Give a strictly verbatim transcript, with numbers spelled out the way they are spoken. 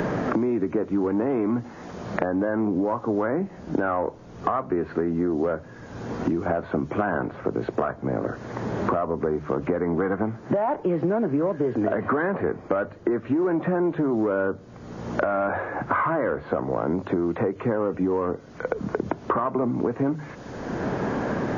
me to get you a name and then walk away? Now, obviously, you, uh, you have some plans for this blackmailer. Probably for getting rid of him? That is none of your business. Uh, granted, but if you intend to, uh, uh, hire someone to take care of your uh, problem with him,